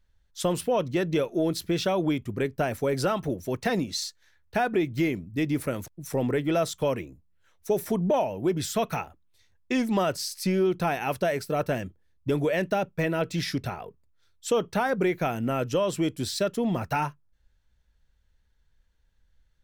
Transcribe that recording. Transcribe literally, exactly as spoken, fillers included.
Some sports get their own special way to break tie. For example, for tennis, tie-break game dey different from regular scoring. For football, wey be soccer, if match still tie after extra time, dem go enter penalty shootout. So tiebreaker na just way to settle matter.